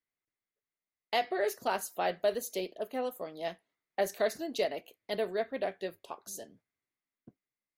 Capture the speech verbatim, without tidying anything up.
Etber is classified by the state of California as carcinogenic and a reproductive toxin.